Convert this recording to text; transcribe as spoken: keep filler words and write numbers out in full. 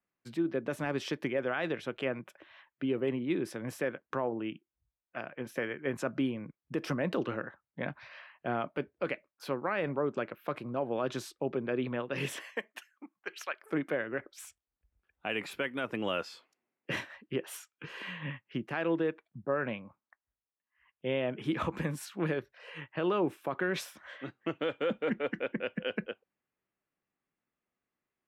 dude that doesn't have his shit together either, so can't be of any use, and instead probably uh, instead it ends up being detrimental to her. You know, uh, but okay, so Ryan wrote like a fucking novel. I just opened that email that he sent. There's like three paragraphs. I'd expect nothing less. Yes, he titled it "Burning." And he opens with, "Hello, fuckers."